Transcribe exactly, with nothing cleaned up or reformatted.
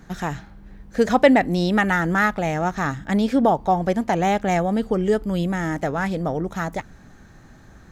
นะคะคือเขาเป็นแบบนี้มานานมากแล้วอะค่ะอันนี้คือบอกกองไปตั้งแต่แรกแล้วว่าไม่ควรเลือกนุ้ยมาแต่ว่าเห็นบอกว่าลูกค้าจะ